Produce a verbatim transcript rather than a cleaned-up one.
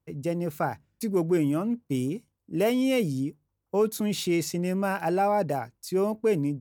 Jennifer tí gbogbo èèyàn ń pè é. Lẹ́yìn èyí, ó tún ṣe sinimá aláwàdà tí ó ń pè ní